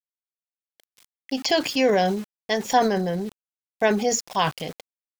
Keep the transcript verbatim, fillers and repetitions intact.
He took Urim and Thummim from his pocket,